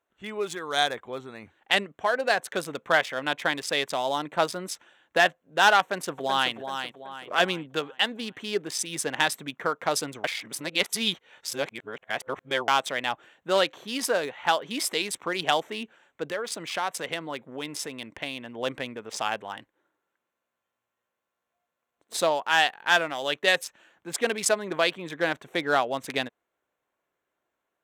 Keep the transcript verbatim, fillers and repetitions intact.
He was erratic, wasn't he? And part of that's because of the pressure. I'm not trying to say it's all on Cousins. That that offensive line, offensive line, line, I mean, the M V P of the season has to be Kirk Cousins. Their rots right now. They're like he's a hell. He stays pretty healthy, but there are some shots of him like wincing in pain and limping to the sideline. So I I don't know. Like that's that's going to be something the Vikings are going to have to figure out once again.